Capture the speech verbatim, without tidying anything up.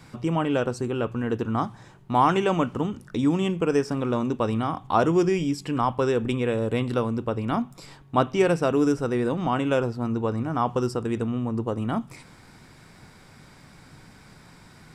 மத்திய மாநில அரசுகள் அப்படின்னு எடுத்துட்டோம்னா மாநில மற்றும் யூனியன் பிரதேசங்களில் வந்து பார்த்திங்கன்னா அறுபது ஈஸ்ட்டு நாற்பது அப்படிங்கிற ரேஞ்சில் வந்து பார்த்திங்கன்னா மத்திய அரசு அறுபது சதவீதமும் மாநில அரசு வந்து பார்த்திங்கன்னா நாற்பது சதவீதமும் வந்து பார்த்திங்கன்னா